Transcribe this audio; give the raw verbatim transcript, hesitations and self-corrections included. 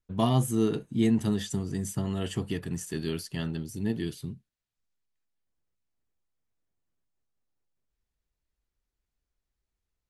Bazı yeni tanıştığımız insanlara çok yakın hissediyoruz kendimizi. Ne diyorsun?